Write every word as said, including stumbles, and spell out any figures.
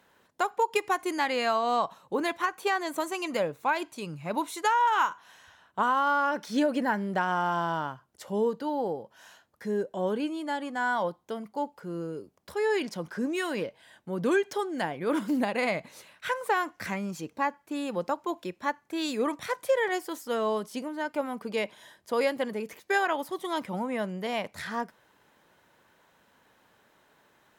떡볶이 파티 날이에요. 오늘 파티하는 선생님들 파이팅 해봅시다. 아, 기억이 난다. 저도 그 어린이날이나 어떤 꼭 그 토요일 전 금요일 뭐 놀토날 요런 날에 항상 간식 파티 뭐 떡볶이 파티 요런 파티를 했었어요. 지금 생각하면 그게 저희한테는 되게 특별하고 소중한 경험이었는데 다